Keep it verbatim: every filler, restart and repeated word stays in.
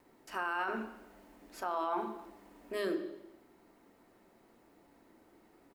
สามสองหนึ่ง